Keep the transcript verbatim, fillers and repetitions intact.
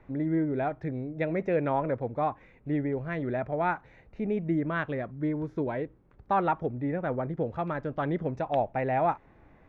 รีวิวอยู่แล้วถึงยังไม่เจอน้องเดี๋ยวผมก็รีวิวให้อยู่แล้วเพราะว่าที่นี่ดีมากเลยอ่ะวิวสวยต้อนรับผมดีตั้งแต่วันที่ผมเข้ามาจนตอนนี้ผมจะออกไปแล้วอ่ะ